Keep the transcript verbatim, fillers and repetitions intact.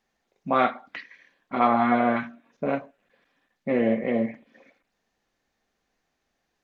มากอ่านะเออเออ